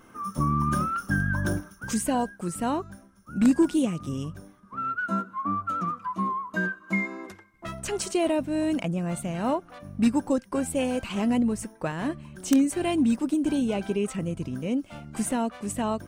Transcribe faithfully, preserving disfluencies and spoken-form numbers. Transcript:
구석구석 미국 이야기. 청취자 여러분 안녕하세요. 미국 곳곳의 다양한 모습과 진솔한 미국인들의 이야기를 전해드리는 구석구석